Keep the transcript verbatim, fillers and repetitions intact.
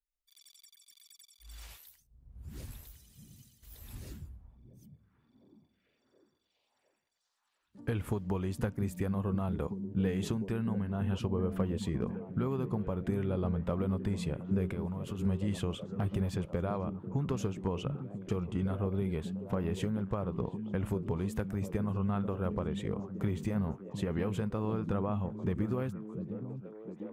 El futbolista Cristiano Ronaldo le hizo un tierno homenaje a su bebé fallecido, luego de compartir la lamentable noticia de que uno de sus mellizos, a quienes esperaba, junto a su esposa, Georgina Rodríguez, falleció en el parto. El futbolista Cristiano Ronaldo reapareció. Cristiano se había ausentado del trabajo debido a esto.